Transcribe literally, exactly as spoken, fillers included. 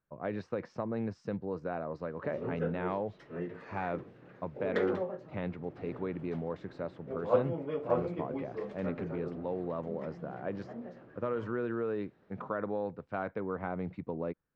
I just like something as simple as that. I was like, okay, I now have a better tangible takeaway to be a more successful person from this podcast. And it could be as low level as that. I just, I thought it was really, really incredible. The fact that we're having people like